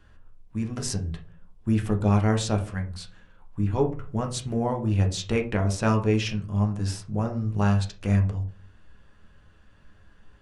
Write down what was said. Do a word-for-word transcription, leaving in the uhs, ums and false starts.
We listened. We forgot our sufferings. We hoped once more we had staked our salvation on this one last gamble.